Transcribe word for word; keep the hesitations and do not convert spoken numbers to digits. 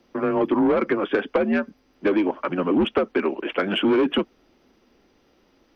en otro lugar que no sea España. Ya digo, a mí no me gusta, pero están en su derecho.